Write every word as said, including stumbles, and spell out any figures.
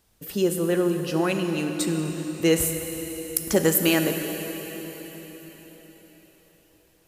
If he is literally joining you to this, to this man that